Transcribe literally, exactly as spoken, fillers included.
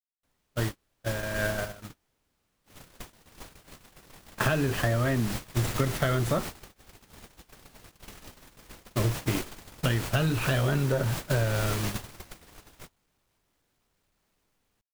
طيب آه هل الحيوان ذكرت حيوان صح؟ اوكي. طيب هل الحيوان ده آم،